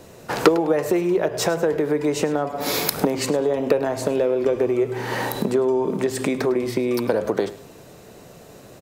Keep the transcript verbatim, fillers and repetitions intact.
तो वैसे ही अच्छा सर्टिफिकेशन आप नेशनल या इंटरनेशनल लेवल का करिए जो जिसकी थोड़ी सी रेपुटेशन